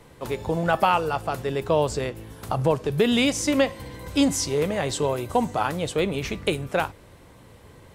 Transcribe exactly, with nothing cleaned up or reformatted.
che con una palla fa delle cose a volte bellissime, insieme ai suoi compagni, ai suoi amici, entra